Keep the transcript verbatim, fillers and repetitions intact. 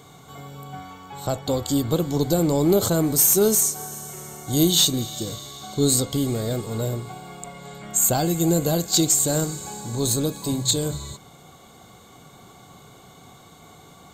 Hattoki bir burda nonni ham bizsiz yeyishlikka ko'zi qiymagan onam. Salgina dard cheksam, buzilib tinchi